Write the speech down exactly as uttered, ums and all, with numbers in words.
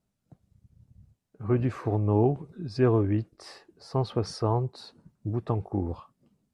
Rue du Fourneau, zéro huit, cent soixante Boutancourt